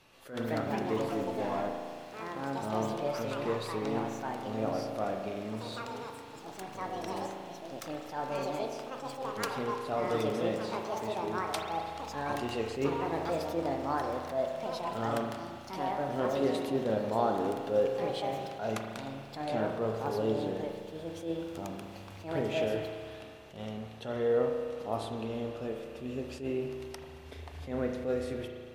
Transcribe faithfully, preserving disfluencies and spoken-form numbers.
Friend got addicted to that. Um, Chris Piercy only got like five games. Consolidated minutes. two sixty? I don't know P S two that I modded, but... Um, I don't know P S two that I modded, but... Pretty sure. I kind of broke the laser. two sixty? Um, pretty sure. And Guitar Hero, awesome game, played for three sixty. Can't wait to play Super...